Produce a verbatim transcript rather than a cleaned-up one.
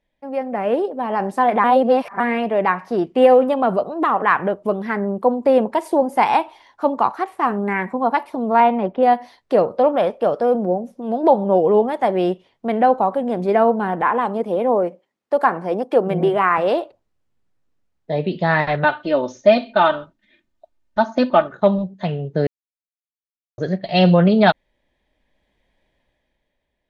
Nhân viên đấy và làm sao để đặt ca pê i rồi đạt chỉ tiêu nhưng mà vẫn bảo đảm được vận hành công ty một cách suôn sẻ, không có khách phàn nàn, không có khách complain này kia. Kiểu tôi lúc đấy kiểu tôi muốn muốn bùng nổ luôn ấy, tại vì mình đâu có kinh nghiệm gì đâu mà đã làm như thế rồi. Tôi cảm thấy như kiểu mình bị Ừ. gài ấy. Đấy, bị gài mà kiểu sếp còn các sếp còn không thành từ dẫn cho các em luôn ý nhở.